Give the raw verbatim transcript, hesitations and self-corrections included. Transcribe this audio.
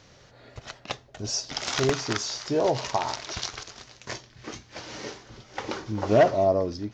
This case is still hot. Vet Autos, you